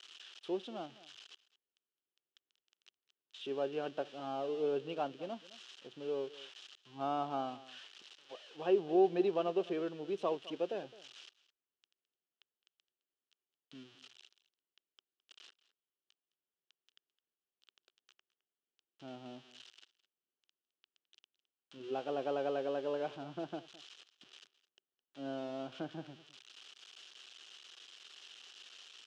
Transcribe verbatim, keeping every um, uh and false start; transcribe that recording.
सोचना शिवाजी हाँ टक हाँ रजनीकांत की ना उसमें जो हाँ हाँ भाई वो मेरी one of the favourite movie south की पता है। हम्म, हाँ हाँ लगा लगा लगा लगा लगा लगा हाँ, हाँ,